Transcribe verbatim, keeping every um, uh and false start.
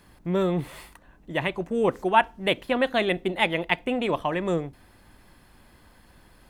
มึงอย่าให้กูพูดกูว่าเด็กที่ยังไม่เคยเรียนปริ้นแอคยัง acting ดีกว่าเขาเลยมึง